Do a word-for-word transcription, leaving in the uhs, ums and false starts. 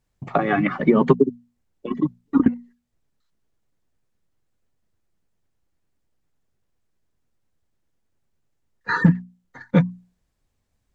فيعني يعتبر.